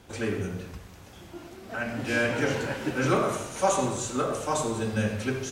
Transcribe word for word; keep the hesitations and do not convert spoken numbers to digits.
Cleveland. And uh, just, there's a lot of fossils, a lot of fossils in the cliffs.